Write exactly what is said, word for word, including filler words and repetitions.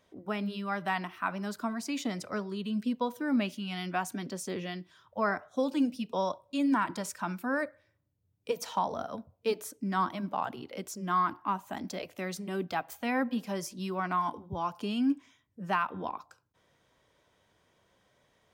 when you are then having those conversations or leading people through making an investment decision or holding people in that discomfort, it's hollow. It's not embodied. It's not authentic. There's no depth there because you are not walking that walk.